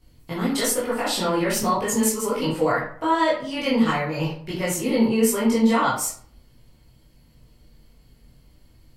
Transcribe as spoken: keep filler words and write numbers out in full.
And I'm just the professional your small business was looking for. But you didn't hire me because you didn't use LinkedIn Jobs.